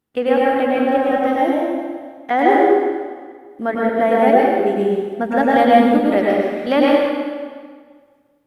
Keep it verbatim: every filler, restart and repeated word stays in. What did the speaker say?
इधर टेन क्या होता है एल मल्टीप्लाई बाय बी, मतलब लेन इंटू ब्रेथ। लेन